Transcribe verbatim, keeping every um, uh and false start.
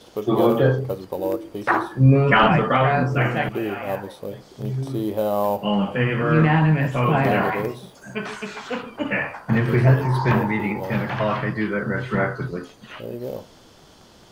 put together because of the large pieces. Council Crawford, second. B, obviously. You can see how all in favor. Unanimous. It is. Okay. And if we had to extend the meeting at ten o'clock, I do that retroactively. There you go.